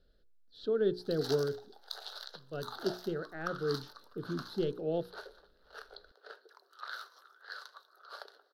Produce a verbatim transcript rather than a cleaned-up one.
sort of it's their worth, but it's their average if you take all